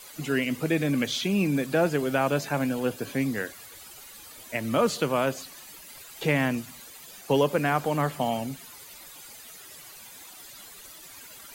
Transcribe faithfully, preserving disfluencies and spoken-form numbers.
and put it in a machine that does it without us having to lift a finger. And most of us can pull up an app on our phone,